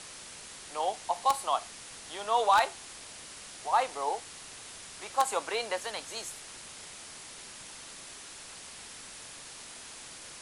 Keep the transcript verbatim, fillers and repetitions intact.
No, of course not. You know why? Why, bro? Because your brain doesn't exist.